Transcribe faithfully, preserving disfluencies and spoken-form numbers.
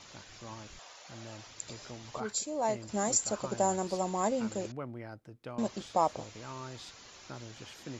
Включи лайк Настя, когда она была маленькой, и папа.